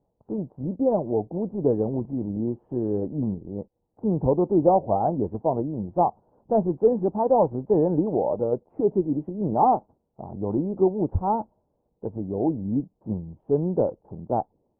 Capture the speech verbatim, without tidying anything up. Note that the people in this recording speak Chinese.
所以即便我估计的人物距离是一米，镜头的对焦环也是放在一米上，但是真实拍照时，这人离我的确切距离是一米二啊，有了一个误差。这是由于景深的存在，